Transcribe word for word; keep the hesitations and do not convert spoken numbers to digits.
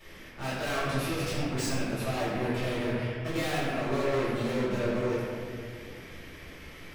uh, down to fifteen percent of the five-year C A G R. Again, a lower yield there, really